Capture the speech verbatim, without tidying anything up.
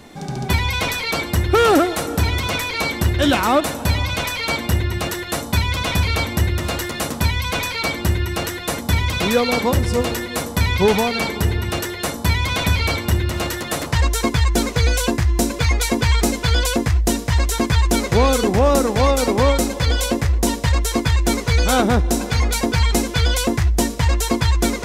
العب يلا فرصة وبانا ور ور ور ور ها ها